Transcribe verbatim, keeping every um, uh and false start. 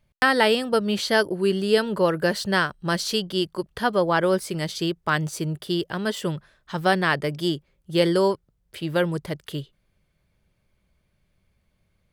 ꯑꯅꯥ ꯂꯥꯢꯌꯦꯡꯕ ꯃꯤꯁꯛ ꯋꯤꯜꯂꯤꯌꯝ ꯒꯦꯔꯒꯁꯅ ꯃꯁꯤꯒꯤ ꯀꯨꯞꯊꯕ ꯋꯥꯔꯣꯜꯁꯤꯡ ꯑꯁꯤ ꯄꯥꯟꯁꯤꯟꯈꯤ ꯑꯃꯁꯨꯡ ꯍꯥꯚꯥꯅꯥꯗꯒꯤ ꯌꯦꯂꯣ ꯐꯤꯚꯔ ꯃꯨꯠꯊꯠꯈꯤ꯫